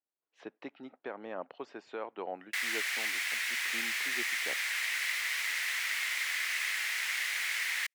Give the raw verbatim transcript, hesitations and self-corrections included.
Cette technique permet à un processeur de rendre l'utilisation de son pipeline plus efficace.